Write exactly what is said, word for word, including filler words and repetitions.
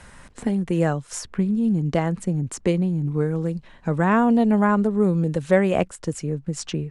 sang the elf, springing and dancing and spinning and whirling around and around the room in the very ecstasy of mischief.